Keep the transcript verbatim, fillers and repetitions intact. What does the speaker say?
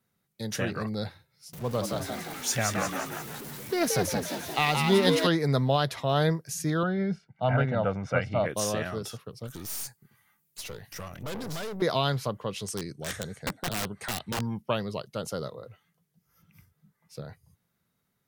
entry in the what did I say? Sound Rock. Yes, yes, yes. Uh, it's a new entry in the My Time series. I'm Anakin doesn't say he gets sound. It's true. Trying maybe, maybe I'm subconsciously like Anakin. And I can't. My brain was like, "Don't say that word." So,